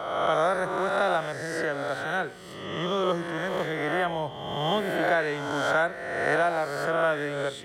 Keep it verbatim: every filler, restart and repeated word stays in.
para dar respuesta a la emergencia habitacional. Y uno de los instrumentos que queríamos modificar e impulsar era la reserva de inversión.